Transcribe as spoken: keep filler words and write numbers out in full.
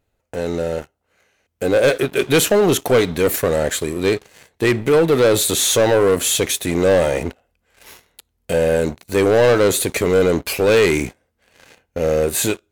and uh, and it, it, this one was quite different actually. They they billed it as the summer of sixty-nine, and they wanted us to come in and play. Uh,